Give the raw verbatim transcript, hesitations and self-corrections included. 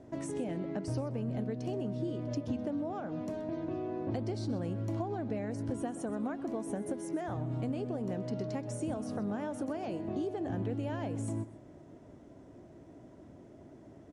skin, absorbing and retaining heat to keep them warm. Additionally, polar bears possess a remarkable sense of smell, enabling them to detect seals from miles away, even under the ice.